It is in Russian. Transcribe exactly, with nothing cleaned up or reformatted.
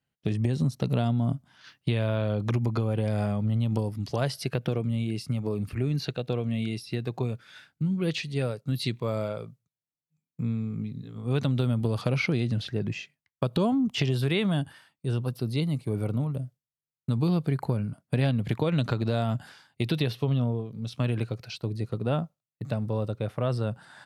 То есть без Инстаграма. Я, грубо говоря, у меня не было власти, которая у меня есть, не было инфлюенса, который у меня есть. Я такой, ну, блядь, что делать? Ну, типа, в этом доме было хорошо, едем в следующий. Потом, через время, я заплатил денег, его вернули. Но было прикольно. Реально прикольно, когда... И тут я вспомнил, мы смотрели как-то «Что, где, когда», и там была такая фраза